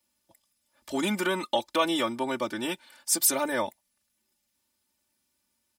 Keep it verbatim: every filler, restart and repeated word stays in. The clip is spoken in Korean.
본인들은 억 단위 연봉을 받으니 씁쓸하네요.